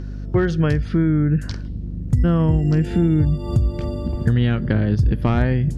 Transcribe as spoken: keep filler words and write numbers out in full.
Where's my food? No, my food. Hear me out, guys. If I